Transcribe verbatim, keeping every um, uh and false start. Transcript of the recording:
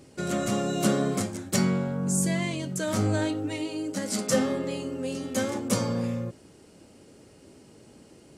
You say you don't like me, that you don't need me no more.